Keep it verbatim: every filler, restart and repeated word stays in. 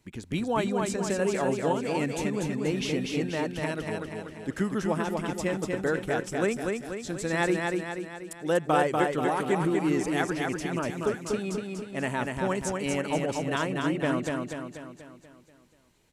Because B Y U and Cincinnati are one and two in the nation in that category. The Cougars will have to contend with the Bearcats' length. Cincinnati, led by Victor Locken, who is averaging a team high thirteen and a half points and almost nine rebounds.